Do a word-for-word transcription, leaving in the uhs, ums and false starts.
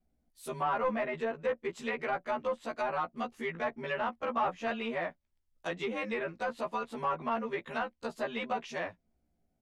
ਸਮਾਰੋਹ ਮੈਨੇਜਰ ਦੇ ਪਿਛਲੇ ਗ੍ਰਾਹਕਾਂ ਤੋਂ ਸਕਾਰਾਤਮਕ ਫੀਡਬੈਕ ਮਿਲਣਾ ਪ੍ਰਭਾਵਸ਼ਾਲੀ ਹੈ। ਅਜਿਹੇ ਨਿਰੰਤਰ ਸਫਲ ਸਮਾਗਮਾਂ ਨੂੰ ਵੇਖਣਾ ਤਸੱਲੀਬਖਸ਼ ਹੈ।